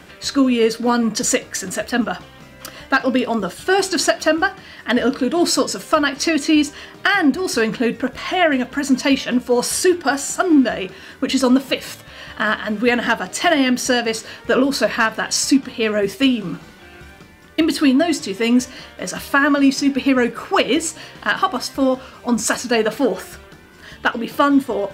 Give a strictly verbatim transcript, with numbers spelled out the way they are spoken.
school years one to six in September. That will be on the first of September, and it'll include all sorts of fun activities and also include preparing a presentation for Super Sunday, which is on the fifth. Uh, and we're going to have a ten A M service that will also have that superhero theme. In between those two things, there's a family superhero quiz at half past four on Saturday the fourth. That'll be fun for